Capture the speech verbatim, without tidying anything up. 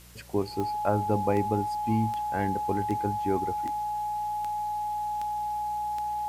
such courses as the Bible, speech, and political geography.